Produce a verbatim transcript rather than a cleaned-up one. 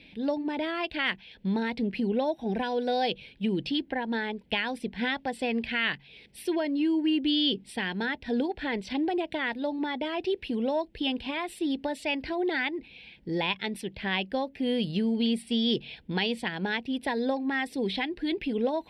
ลงมาได้ค่ะมาถึงผิวโลกของเราเลยอยู่ที่ประมาณ เก้าสิบห้าเปอร์เซ็นต์ ค่ะส่วน ยู วี บี สามารถทะลุผ่านชั้นบรรยากาศลงมาได้ที่ผิวโลกเพียงแค่ สี่เปอร์เซ็นต์ เท่านั้นและอันสุดท้ายก็คือ ยู วี ซี ไม่สามารถที่จะลงมาสู่ชั้นพื้นผิวโลก